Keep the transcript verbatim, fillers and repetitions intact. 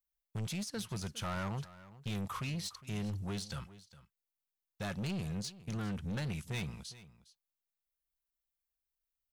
When Jesus was a child, he increased in wisdom. That means he learned many things.